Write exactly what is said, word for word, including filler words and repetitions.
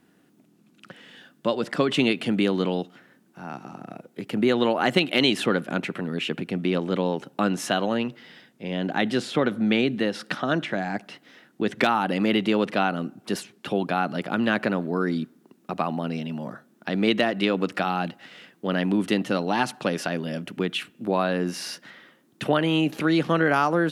But with coaching, it can be a little, uh, it can be a little, I think any sort of entrepreneurship, it can be a little unsettling. And I just sort of made this contract with God. I made a deal with God. I just told God, like, I'm not going to worry about money anymore. I made that deal with God when I moved into the last place I lived, which was twenty-three hundred dollars